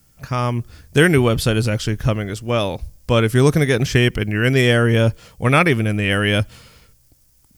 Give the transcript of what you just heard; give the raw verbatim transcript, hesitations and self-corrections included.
com. Their new website is actually coming as well. But if you're looking to get in shape and you're in the area, or not even in the area,